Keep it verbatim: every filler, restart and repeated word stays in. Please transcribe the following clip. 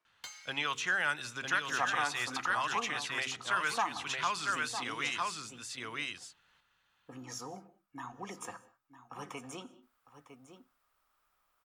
Anil Cherian is the director of G S A's Technology Transformation Service, which houses the C O Es. Houses the C O Es. Внизу, на улицах, в этот день, в этот день